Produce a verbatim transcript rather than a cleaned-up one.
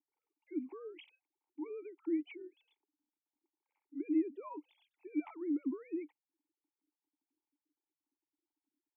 converse with other creatures. Many adults do not remember any